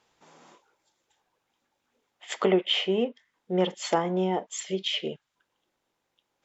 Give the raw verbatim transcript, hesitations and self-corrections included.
включи мерцание свечи